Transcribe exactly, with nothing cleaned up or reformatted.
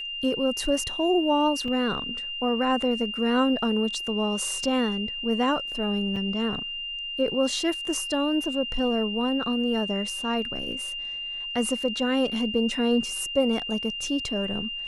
It will twist whole walls round, or rather the ground on which the walls stand, without throwing them down. It will shift the stones of a pillar one on the other sideways, as if a giant had been trying to spin it like a teetotum,